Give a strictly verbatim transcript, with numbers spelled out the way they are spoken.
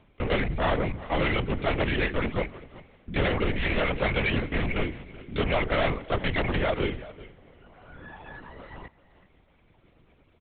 அவரின் பாதம் அவர்களுக்கு தண்டனையை கொடுக்கும். தேவனுடைய நீதியான தண்டனையில் இருந்து துன்மார்க்கரால் தப்பிக்க முடியாது.